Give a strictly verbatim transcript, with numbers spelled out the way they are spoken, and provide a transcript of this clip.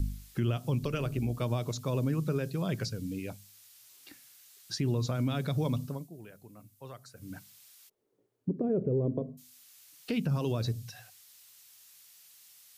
kyllä on todellakin mukavaa, koska olemme jutelleet jo aikaisemmin ja silloin saimme aika huomattavan kuulijakunnan osaksemme. Mutta ajatellaanpa, keitä haluaisit